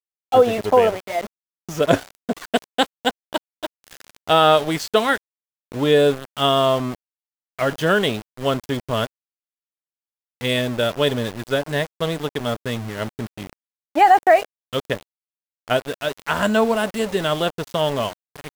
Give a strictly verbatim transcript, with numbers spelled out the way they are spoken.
Oh, you totally did. So, uh, we start with um, our Journey one two punch. And uh, wait a minute, is that next? Let me look at my thing here. I'm confused. Yeah, that's right. Okay. I, I, I know what I did then. I left the song off.